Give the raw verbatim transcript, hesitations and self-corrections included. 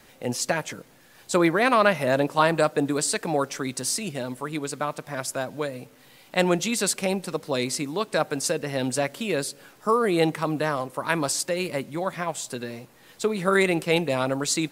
in stature. So he ran on ahead and climbed up into a sycamore tree to see him, for he was about to pass that way. And when Jesus came to the place, he looked up and said to him, Zacchaeus, hurry and come down, for I must stay at your house today. So he hurried and came down and received